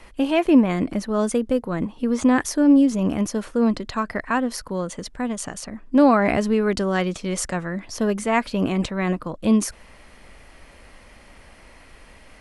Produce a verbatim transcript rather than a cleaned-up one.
A heavy man as well as a big one, he was not so amusing and so fluent to talk her out of school as his predecessor, nor, as we were delighted to discover, so exacting and tyrannical in school.